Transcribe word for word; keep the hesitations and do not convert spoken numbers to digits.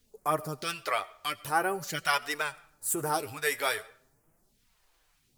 अर्थतन्त्र अठारौँ शताब्दीमा सुधार हुँदै गयो।